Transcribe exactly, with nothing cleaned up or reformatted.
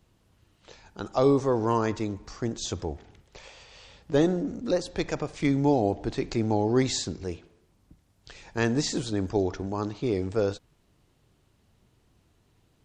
An overriding principle. Then let's pick up a few more, particularly more recently. And this is an important one here in verse